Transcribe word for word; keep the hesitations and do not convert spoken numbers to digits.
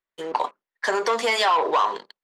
苹果，可能冬天要往